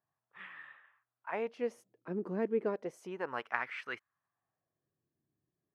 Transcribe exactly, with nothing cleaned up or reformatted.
I just I'm glad we got to see them, like, actually